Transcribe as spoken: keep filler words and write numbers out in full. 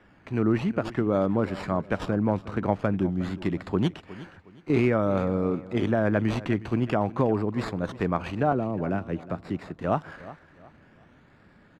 technologie, parce que euh, moi je suis un, personnellement très grand fan de musique électronique. Et, euh, et la, la musique électronique a encore aujourd'hui son aspect marginal, hein, voilà, rave party, et cetera.